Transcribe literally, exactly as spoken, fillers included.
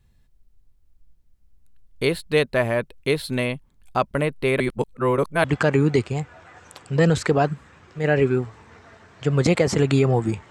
इस दे तहत इसने अपने तेरह करोड़ का रिव्यू देखे, देन उसके बाद मेरा रिव्यू जो मुझे कैसी लगी ये मूवी।